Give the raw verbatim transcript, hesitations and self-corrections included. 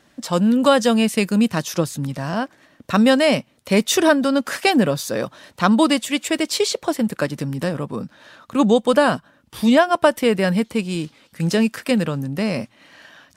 전 과정의 세금이 다 줄었습니다. 반면에 대출 한도는 크게 늘었어요. 담보대출이 최대 칠십 퍼센트까지 듭니다, 여러분. 그리고 무엇보다 분양아파트에 대한 혜택이 굉장히 크게 늘었는데